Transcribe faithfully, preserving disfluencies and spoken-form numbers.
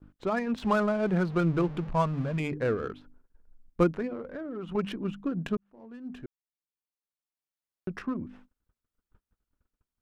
Science, my lad, has been built upon many errors, but they are errors which it was good to fall into. The truth.